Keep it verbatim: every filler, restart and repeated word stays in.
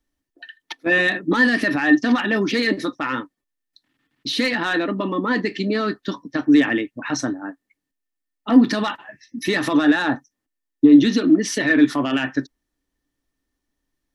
فماذا تفعل؟ تضع له شيئا في الطعام. الشيء هذا ربما مادة كيميائية تقضي عليه، وحصل هذا. أو تضع فيها فضلات، لأن يعني جزء من السحر الفضلات